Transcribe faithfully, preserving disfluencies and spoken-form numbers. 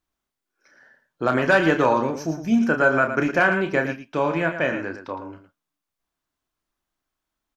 La medaglia d'oro fu vinta dalla britannica Victoria Pendleton.